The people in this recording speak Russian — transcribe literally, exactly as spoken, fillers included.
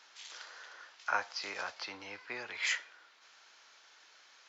А ты, а ты не веришь?